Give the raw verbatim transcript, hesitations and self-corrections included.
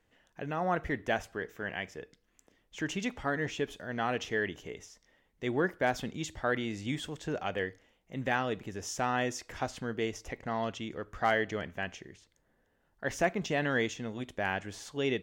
I did not want to appear desperate for an exit. Strategic partnerships are not a charity case. They work best when each party is useful to the other and valid because of size, customer base, technology, or prior joint ventures. Our second generation Elite badge was slated